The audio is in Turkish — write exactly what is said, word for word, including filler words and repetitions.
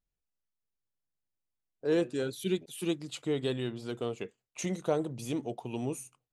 Evet ya, sürekli sürekli çıkıyor geliyor bizle konuşuyor. Çünkü kanka bizim okulumuz